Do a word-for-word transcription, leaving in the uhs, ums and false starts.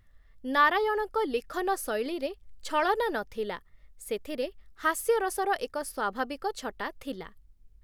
ନାରାୟଣଙ୍କ ଲିଖନ ଶୈଳୀରେ ଛଳନା ନଥିଲା, ସେଥିରେ ହାସ୍ୟରସର ଏକ ସ୍ୱାଭାବିକ ଛଟା ଥିଲା ।